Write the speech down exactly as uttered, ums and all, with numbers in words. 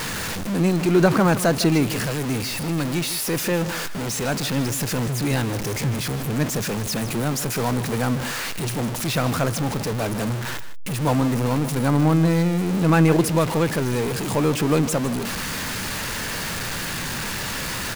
אני כאילו דווקא מהצד שלי כחרדי, שאני מגיש ספר, במסילת ישרים זה ספר מצוין לתת למישהו, באמת ספר מצוין, כי הוא גם ספר עומק וגם יש בו, כפי שהרמח"ל עצמו כותב בהקדמה, יש בו המון דברי עומק וגם המון למען ירוץ בו הקורא כזה, יכול להיות שהוא לא ימצא בו